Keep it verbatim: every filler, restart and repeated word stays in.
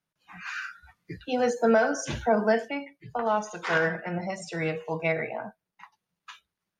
He was the most prolific philosopher in the history of Bulgaria.